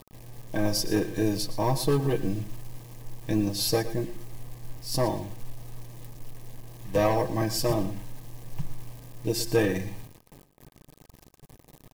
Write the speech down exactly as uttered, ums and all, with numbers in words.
as it is also written in the second Psalm, Thou art my son, this day